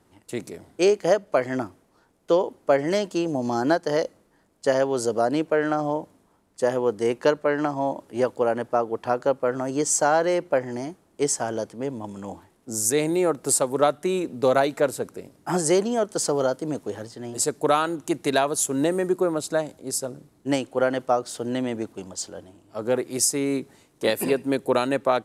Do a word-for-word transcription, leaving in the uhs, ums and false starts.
ठीक है। एक है पढ़ना, तो पढ़ने की मुमानत है, चाहे वो ज़बानी पढ़ना हो, चाहे वो देखकर पढ़ना हो या कुरान पाक उठाकर पढ़ना हो, ये सारे पढ़ने इस हालत में ममनू है। ज़हनी और तसव्वुराती दोहराई कर सकते हैं? हाँ, ज़हनी और तसव्वुराती में कोई हर्ज नहीं। जैसे कुरान की तिलावत सुनने में भी कोई मसला है इस हालत? नहीं, कुरान पाक सुनने में भी कोई मसला नहीं। अगर इसी कैफियत में कुरान पाक